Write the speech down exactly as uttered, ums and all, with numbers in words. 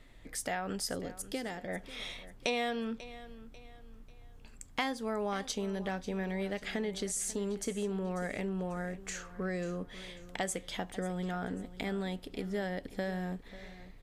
down, so let's get at her. And as we're watching the documentary, that kind of just seemed to be more and more true as it kept rolling on. And like the the